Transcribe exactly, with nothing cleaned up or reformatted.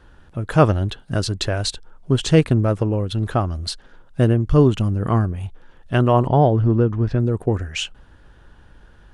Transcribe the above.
A covenant, as a test, was taken by the lords and commons, and imposed on their army, and on all who lived within their quarters.